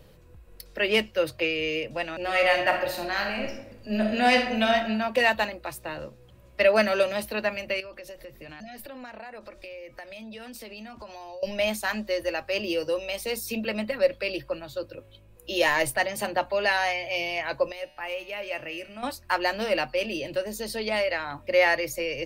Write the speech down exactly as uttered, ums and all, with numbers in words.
proyectos que, bueno, no eran tan personales, no, no, no, no queda tan empastado. Pero bueno, lo nuestro también te digo que es excepcional. Lo nuestro es más raro porque también Jon se vino como un mes antes de la peli o dos meses simplemente a ver pelis con nosotros y a estar en Santa Pola eh, a comer paella y a reírnos hablando de la peli. Entonces eso ya era crear ese...